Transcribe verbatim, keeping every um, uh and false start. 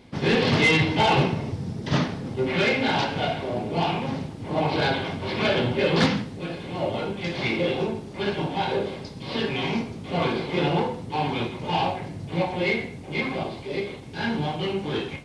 This is Adam. The train now platform one, cross at Pleasant Hill, Westmoreland, Gypsy Hill, Crystal Palace, Sydenham, Forest Hill, Monmouth Park, Brockley, Newcastle Gate, and London Bridge.